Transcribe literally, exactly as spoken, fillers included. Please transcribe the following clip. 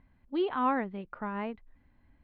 "We are," they cried.